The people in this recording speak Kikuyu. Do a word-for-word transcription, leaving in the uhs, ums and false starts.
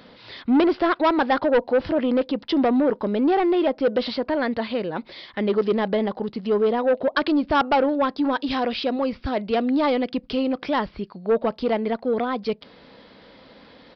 Minister wa mathako guku bururi-ini Kipchumba Murkomen nĩeranĩire atĩ mbeca cia Talanta Hela nĩ gũthiĩ na mbere na kũrutithio wĩra gũkũ, akinyita mbaru waki wa iharo cia Moi Stadium, Nyayo na Kipkeino Classic gũkũ akĩranĩra kũra Jack